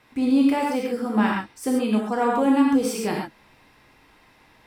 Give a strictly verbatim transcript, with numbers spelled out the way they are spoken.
बिनि गाज्रि गोहोमा जोंनि नखरावबो नांफैसिगोन।